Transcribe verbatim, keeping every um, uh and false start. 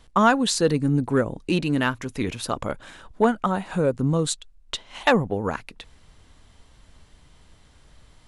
I was sitting in the grill eating an after-theatre supper when I heard the most terrible racket.